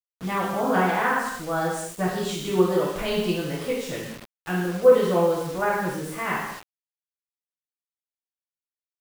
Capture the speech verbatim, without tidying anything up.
Now all I asked was that he should do a little painting in the kitchen, and the wood is all as black as his hat.